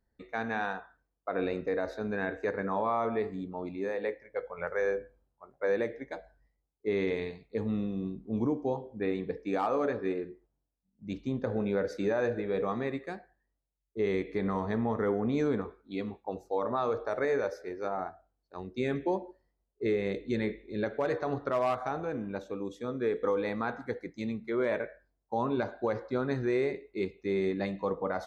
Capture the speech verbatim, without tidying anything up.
para la integración de energías renovables y movilidad eléctrica con la red, con la red eléctrica. Eh, es un, un grupo de investigadores de distintas universidades de Iberoamérica eh, que nos hemos reunido y, nos, y hemos conformado esta red hace ya, ya un tiempo eh, y en, el, en la cual estamos trabajando en la solución de problemáticas que tienen que ver con las cuestiones de este, la incorporación